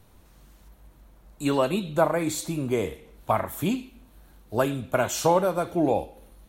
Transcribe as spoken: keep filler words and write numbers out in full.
I la nit de Reis tingué, per fi, la impressora de color.